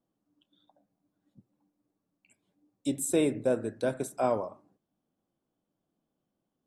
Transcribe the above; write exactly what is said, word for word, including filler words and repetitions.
It's said that the darkest hour